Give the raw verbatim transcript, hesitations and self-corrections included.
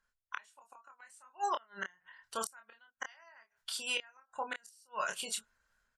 as fofocas vai só rolando, né? Tô sabendo até que ela começou, que tipo,